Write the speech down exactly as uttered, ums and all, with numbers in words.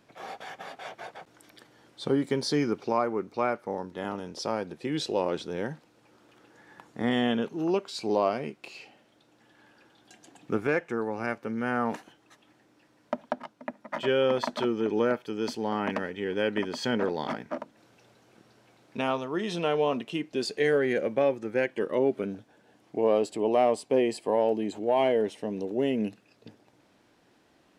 So you can see the plywood platform down inside the fuselage there. And it looks like the Vector will have to mount just to the left of this line right here. That'd be the center line. Now the reason I wanted to keep this area above the Vector open was to allow space for all these wires from the wing